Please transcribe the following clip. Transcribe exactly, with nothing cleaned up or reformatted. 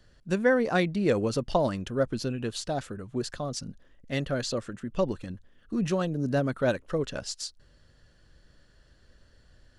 The very idea was appalling to Representative Stafford of Wisconsin, anti-suffrage Republican, who joined in the Democratic protests.